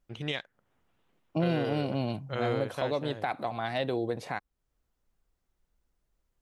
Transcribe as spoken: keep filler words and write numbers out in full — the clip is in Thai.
ที่เนี่ยอืเออมอืมอืมเออแล้วใช่ใช่ เขาก็มีตัดออกมาให้ดูเป็นฉาก